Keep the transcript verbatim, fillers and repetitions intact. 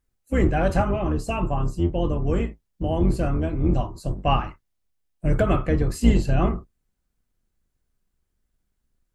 歡迎大家參加我哋三藩市播道會網上嘅五堂崇拜。我哋今日繼續思想